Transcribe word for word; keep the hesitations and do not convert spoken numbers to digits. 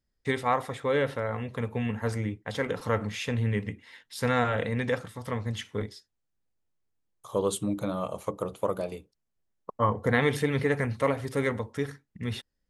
شريف عارفه شويه، فممكن اكون منحاز ليه عشان الاخراج مش عشان هنيدي. بس انا هنيدي اخر فتره ما كانش كويس. خلاص، ممكن افكر اتفرج عليه. اه، وكان عامل فيلم كده كان طالع فيه تاجر بطيخ، مش